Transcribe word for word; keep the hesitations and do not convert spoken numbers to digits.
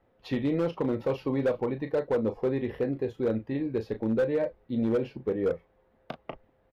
Chirinos comenzó su vida política cuando fue dirigente estudiantil de secundaria y nivel superior.